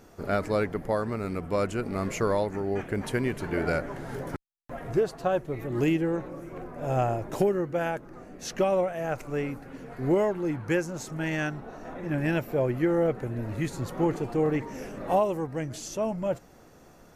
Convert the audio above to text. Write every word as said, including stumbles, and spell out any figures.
Athletic department and the budget, and I'm sure Oliver will continue to do that. This type of leader, uh, quarterback, scholar athlete, worldly businessman, you know, in N F L Europe and in the Houston Sports Authority, Oliver brings so much